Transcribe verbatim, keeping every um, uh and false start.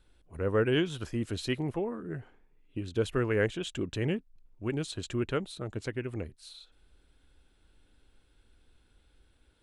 Whatever it is the thief is seeking for, he is desperately anxious to obtain it. Witness his two attempts on consecutive nights.